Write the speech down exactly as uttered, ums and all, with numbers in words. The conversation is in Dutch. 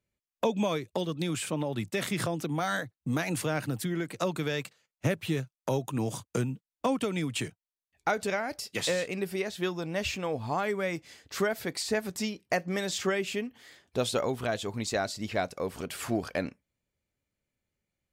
Ook mooi, al dat nieuws van al die techgiganten. Maar mijn vraag natuurlijk, elke week, heb je ook nog een autonieuwtje? Uiteraard. Yes. Uh, in de V S wil de National Highway Traffic Safety Administration, dat is de overheidsorganisatie die gaat over het voer- en